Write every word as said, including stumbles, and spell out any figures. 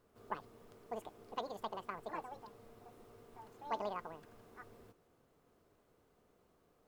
Right. We'll just get, in fact, you can just take the next file and sequence. Wait, delete it. Wait, delete it off of where?